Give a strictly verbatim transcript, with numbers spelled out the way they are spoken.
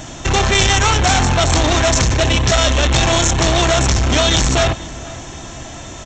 Cogieron las basuras de mi calle ayer oscuras y hoy se